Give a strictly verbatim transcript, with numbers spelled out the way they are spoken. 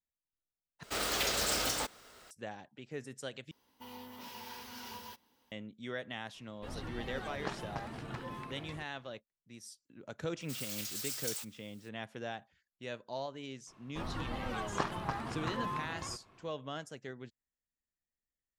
that, because it's like if you and you were at nationals, like you were there by yourself, then you have like these a coaching change, a big coaching change, and after that you have all these new teammates. So within the past twelve months, like there was